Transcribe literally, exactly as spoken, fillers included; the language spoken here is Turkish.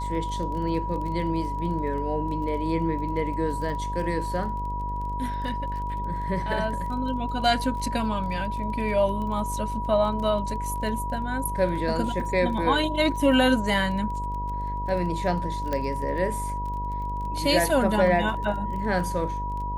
alışveriş çılgını yapabilir miyiz bilmiyorum. on binleri yirmi binleri gözden çıkarıyorsan. Ee, sanırım o kadar çok çıkamam ya. Çünkü yol masrafı falan da olacak ister istemez. Tabii canım, şaka istemem. yapıyorum. Ama yine bir turlarız yani. Tabii Nişantaşı'nda gezeriz. Şey Güzel soracağım kafeler... ya. Ha sor.